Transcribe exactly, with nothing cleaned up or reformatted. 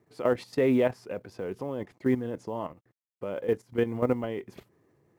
It's our Say Yes episode. It's only like three minutes long, but it's been one of my